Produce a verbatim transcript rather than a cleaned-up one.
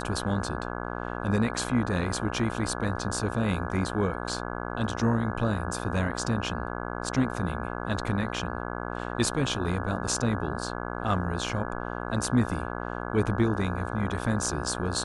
just wanted, and the next few days were chiefly spent in surveying these works and drawing plans for their extension, strengthening and connection, especially about the stables, armourer's shop and smithy, where the building of new defences was